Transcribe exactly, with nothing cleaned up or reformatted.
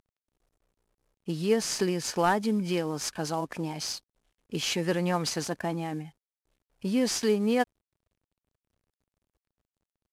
«Если сладим дело, — сказал князь, — еще вернемся за конями. Если нет,